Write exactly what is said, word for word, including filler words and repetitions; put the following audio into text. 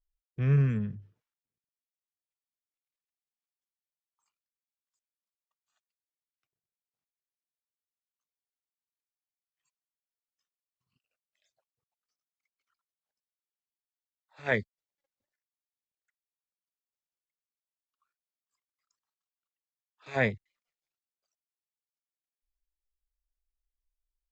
うん。はい。はい。